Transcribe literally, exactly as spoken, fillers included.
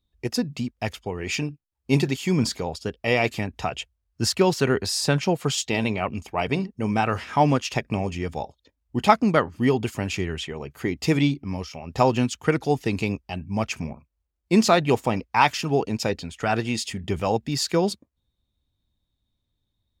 It's a deep exploration into the human skills that A I can't touch, the skills that are essential for standing out and thriving, no matter how much technology evolves. We're talking about real differentiators here, like creativity, emotional intelligence, critical thinking, and much more. Inside, you'll find actionable insights and strategies to develop these skills.